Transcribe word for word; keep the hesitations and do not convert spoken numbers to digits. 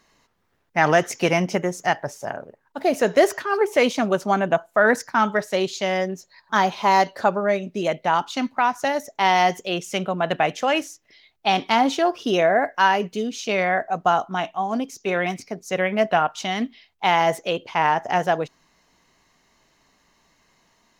Now let's get into this episode. Okay, so this conversation was one of the first conversations I had covering the adoption process as a single mother by choice. And as you'll hear, I do share about my own experience considering adoption as a path as I was